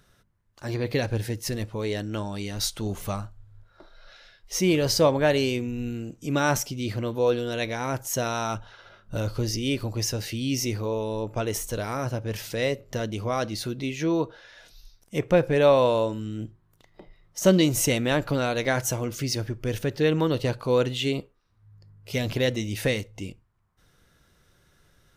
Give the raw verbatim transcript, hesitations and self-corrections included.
Anche perché la perfezione poi annoia, stufa. Sì, lo so, magari mh, i maschi dicono voglio una ragazza eh, così, con questo fisico, palestrata, perfetta, di qua, di su, di giù. E poi però, mh, stando insieme anche una ragazza col fisico più perfetto del mondo, ti accorgi che anche lei ha dei difetti.